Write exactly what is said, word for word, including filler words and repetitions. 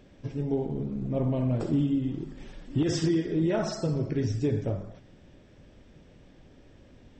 к нему нормально. И если я стану президентом,